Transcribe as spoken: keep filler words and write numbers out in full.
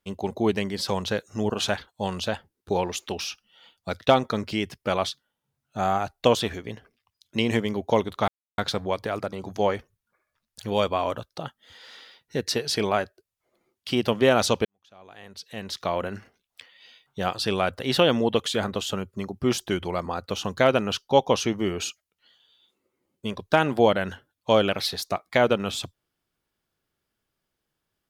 niin kun kuitenkin se on se nurse, on se puolustus. Vaikka Duncan Keith pelasi ää, tosi hyvin, niin hyvin kuin kolmekymmentäkahdeksanvuotiaalta niin kuin voi, voi vaan odottaa. Et se, sillä että Keith on vielä sopimuksen alla ens, ensi kauden, ja sillä että isoja muutoksiahan tuossa nyt niin kuin pystyy tulemaan, että tuossa on käytännössä koko syvyys niin kuin tämän vuoden Oilersista käytännössä